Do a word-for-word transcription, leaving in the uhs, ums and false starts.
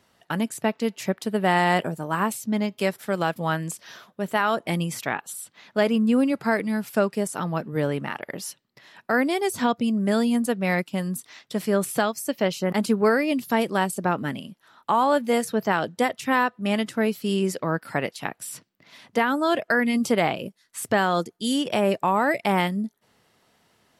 unexpected trip to the vet or the last minute gift for loved ones without any stress, letting you and your partner focus on what really matters. Earnin is helping millions of Americans to feel self-sufficient and to worry and fight less about money. All of this without debt trap, mandatory fees, or credit checks. Download Earnin today, spelled E A R N